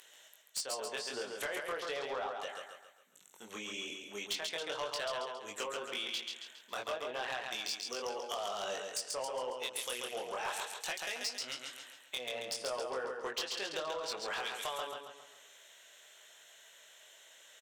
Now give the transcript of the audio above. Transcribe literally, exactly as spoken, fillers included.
So this is the very first day we're out there. We we check in the hotel, we go to the beach. My buddy and I had these little uh, solo inflatable raft type things. Mm-hmm. And so we're, we're just in those and we're having fun.